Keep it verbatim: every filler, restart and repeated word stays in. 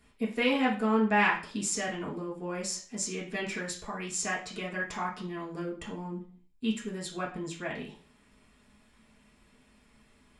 "If they have gone back," he said in a low voice, as the adventurous party sat together talking in a low tone, each with his weapons ready.